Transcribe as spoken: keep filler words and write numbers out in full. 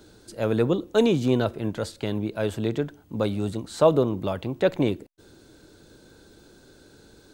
available, any gene of interest can be isolated by using Southern blotting technique.